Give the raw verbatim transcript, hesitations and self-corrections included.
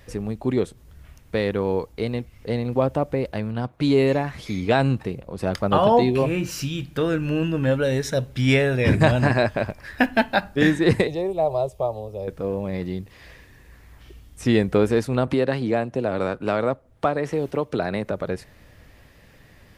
Es muy curioso. Pero en el, en el Guatapé hay una piedra gigante. O sea, cuando ah, te digo... ok, sí, todo el mundo me habla de esa piedra, hermano. Sí, sí, ella es la más famosa de todo Medellín. Sí, entonces es una piedra gigante, la verdad. La verdad parece otro planeta, parece.